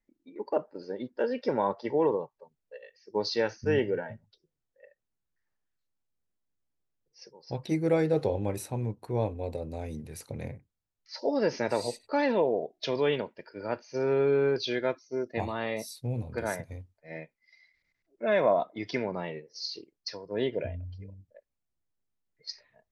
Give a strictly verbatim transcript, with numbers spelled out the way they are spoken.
良かったですね。行った時期も秋頃だったので、過ごしやすいぐらいの気温で過ごせて。秋ぐらいだとあんまり寒くはまだないんですかね。そうですね。多分北海道ちょうどいいのってくがつ、じゅうがつ手あ、前そうなんぐらいなのですね。で、ぐらいは雪もないですし、ちょうどいいぐらいの気温うんでしたね。